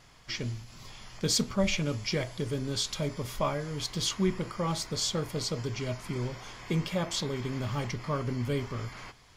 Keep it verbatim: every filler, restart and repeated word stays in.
The suppression objective in this type of fire is to sweep across the surface of the jet fuel, encapsulating the hydrocarbon vapor.